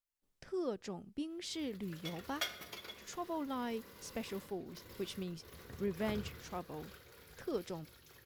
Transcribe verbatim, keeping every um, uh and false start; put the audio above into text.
特种兵式旅游吧 ，Travel like special force, which means revenge travel. 特种